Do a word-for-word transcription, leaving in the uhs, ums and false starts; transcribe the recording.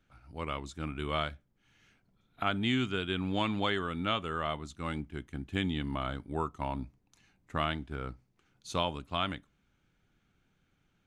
what I was going to do. I I knew that in one way or another I was going to continue my work on trying to solve the climate